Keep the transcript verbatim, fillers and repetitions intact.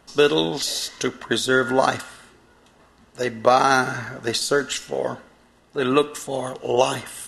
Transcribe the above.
hospitals to preserve life. They buy, they search for, they look for life.